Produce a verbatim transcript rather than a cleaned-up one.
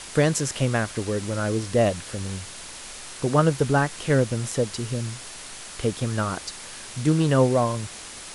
Francis came afterward when I was dead for me. But one of the black cherubim said to him, Take him not, do me no wrong.